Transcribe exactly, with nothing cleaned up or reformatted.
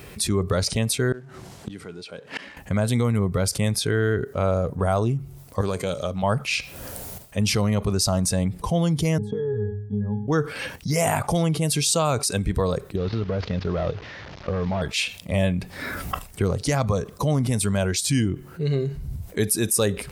to a breast cancer, you've heard this, right? Imagine going to a breast cancer uh, rally or like a, a march and showing up with a sign saying colon cancer, you know, we're, yeah, colon cancer sucks. And people are like, yo, this is a breast cancer rally or a march. And they're like, yeah, but colon cancer matters too. Mm-hmm. It's, it's like